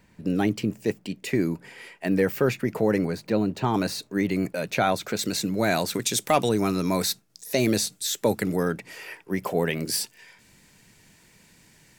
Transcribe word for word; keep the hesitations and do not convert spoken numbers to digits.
in nineteen fifty-two, and their first recording was Dylan Thomas reading uh, Child's Christmas in Wales, which is probably one of the most famous spoken word recordings.